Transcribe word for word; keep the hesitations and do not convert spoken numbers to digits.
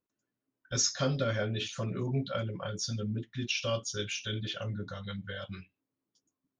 Es kann daher nicht von irgendeinem einzelnen Mitgliedstaat selbstständig angegangen werden.